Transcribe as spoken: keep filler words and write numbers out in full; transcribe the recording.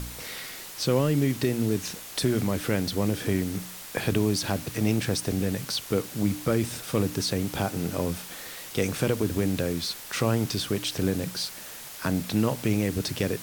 So I moved in with two of my friends, one of whom had always had an interest in Linux, but we both followed the same pattern of getting fed up with Windows, trying to switch to Linux, and not being able to get it